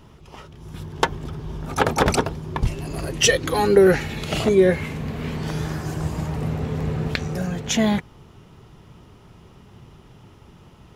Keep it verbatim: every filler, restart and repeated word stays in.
And I'm gonna check under here. I'm gonna check.